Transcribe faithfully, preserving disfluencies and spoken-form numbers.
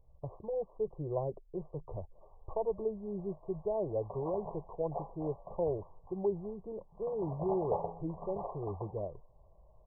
A small city like Ithaca probably uses today a greater quantity of coal than was used in all Europe two centuries ago.